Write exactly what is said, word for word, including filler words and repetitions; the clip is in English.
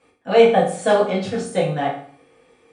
Wait, that's so interesting that